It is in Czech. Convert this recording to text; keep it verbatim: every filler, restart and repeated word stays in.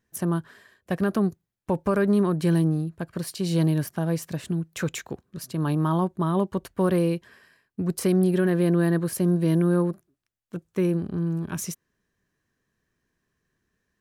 tak na tom poporodním oddělení pak prostě ženy dostávají strašnou čočku. Prostě mají málo, málo podpory, buď se jim nikdo nevěnuje, nebo se jim věnujou ty mm, asi